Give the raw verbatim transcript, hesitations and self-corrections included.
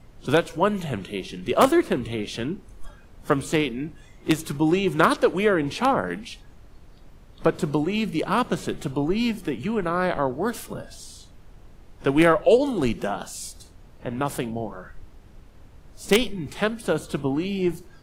So that's one temptation. The other temptation from Satan is to believe not that we are in charge, but to believe the opposite, to believe that you and I are worthless, that we are only dust and nothing more. Satan tempts us to believe